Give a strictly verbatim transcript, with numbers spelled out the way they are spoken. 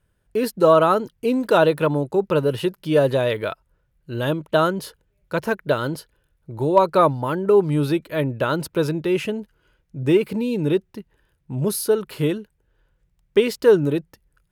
इस दौरान इन कार्यक्रमों को प्रदर्शित किया जाएगा lamp dance, Kathak dance, Goa का मांडो म्यूजिक एंड डांस प्रेज़ेंटेशन, देखनी नृत्य, मुसल खेल, पेस्टल नृत्य